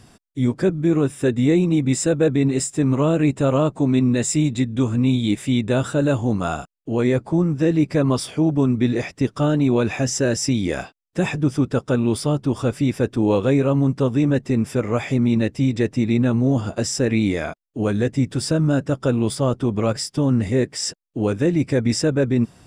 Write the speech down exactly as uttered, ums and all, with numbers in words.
يكبر الثديين بسبب استمرار تراكم النسيج الدهني في داخلهما، ويكون ذلك مصحوب بالاحتقان والحساسية. تحدث تقلصات خفيفة وغير منتظمة في الرحم نتيجة لنموه السريع، والتي تسمى تقلصات براكستون هيكس، وذلك بسبب